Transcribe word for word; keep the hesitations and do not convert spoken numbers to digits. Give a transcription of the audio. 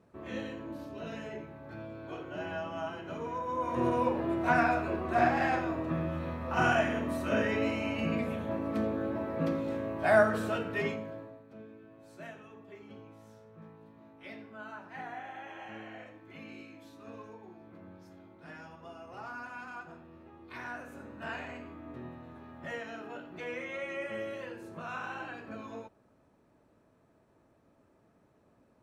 Enslaved, but now I know paddle down, I am safe. There's a deep settled peace in my happy soul. Now my life has a name, ever is my goal.